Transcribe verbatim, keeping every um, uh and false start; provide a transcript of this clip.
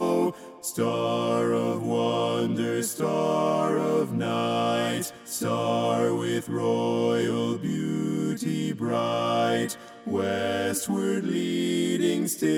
Star of wonder, star of night, star with royal beauty bright, westward leading still.